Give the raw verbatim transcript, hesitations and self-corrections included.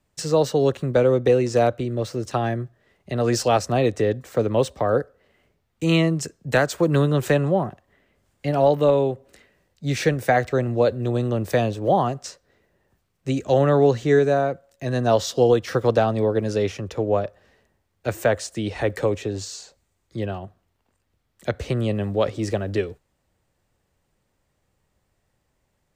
This is also looking better with Bailey Zappi most of the time, and at least last night it did for the most part. And that's what New England fans want. And although you shouldn't factor in what New England fans want, the owner will hear that, and then they'll slowly trickle down the organization to what affects the head coach's, you know, opinion and what he's going to do.